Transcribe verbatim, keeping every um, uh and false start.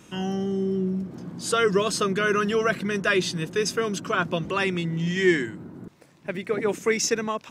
So Ross, I'm going on your recommendation. If this film's crap, I'm blaming you. Have you got your free cinema